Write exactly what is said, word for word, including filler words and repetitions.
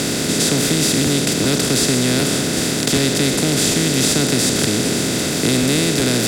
son Fils unique, notre Seigneur, qui a été conçu du Saint-Esprit, est né de la